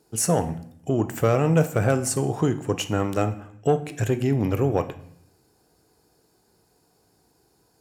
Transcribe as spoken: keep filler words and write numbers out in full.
Nilsson, ordförande för hälso- och sjukvårdsnämnden och regionråd.